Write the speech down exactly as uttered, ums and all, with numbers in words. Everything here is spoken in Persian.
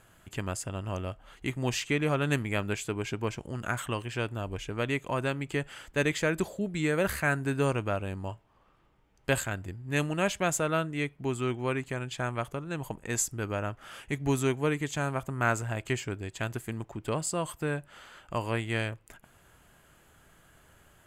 که مثلا حالا یک مشکلی حالا نمیگم داشته باشه باشه اون اخلاقی شاید نباشه، ولی یک آدمی که در یک شرایط خوبیه ولی خنده داره برای ما بخندیم. نمونهش مثلا یک بزرگواری که چند وقت حالا نمیخوام اسم ببرم، یک بزرگواری که چند وقت مضحکه شده، چند تا فیلم کوتاه ساخته، آقای